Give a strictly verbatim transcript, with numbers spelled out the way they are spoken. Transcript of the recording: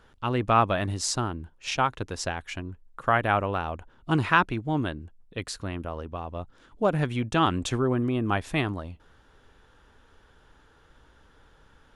Ali Baba and his son, shocked at this action, cried out aloud. "Unhappy woman!" exclaimed Ali Baba. "What have you done to ruin me and my family?"